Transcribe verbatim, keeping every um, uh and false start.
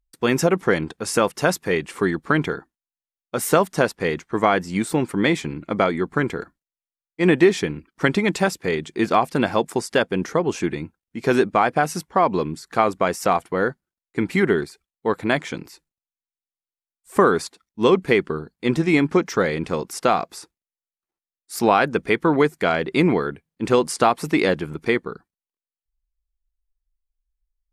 explains how to print a self-test page for your printer. A self-test page provides useful information about your printer. In addition, printing a test page is often a helpful step in troubleshooting because it bypasses problems caused by software, computers, or connections. First, load paper into the input tray until it stops. Slide the paper width guide inward until it stops at the edge of the paper.